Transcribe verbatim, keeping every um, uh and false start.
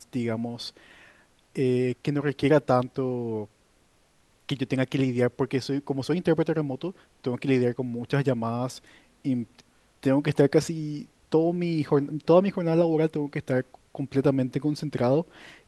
digamos, eh, que no requiera tanto que yo tenga que lidiar, porque soy, como soy intérprete remoto, tengo que lidiar con muchas llamadas y tengo que estar casi todo mi, jorn- toda mi jornada laboral, tengo que estar completamente concentrado